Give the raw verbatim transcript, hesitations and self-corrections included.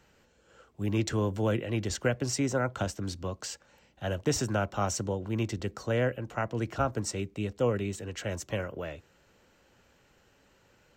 We need to avoid any discrepancies in our customs books, and if this is not possible, we need to declare and properly compensate the authorities in a transparent way.